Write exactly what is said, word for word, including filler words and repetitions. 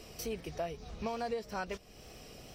शहीद किया है। मैं उन्होंने स्थान पर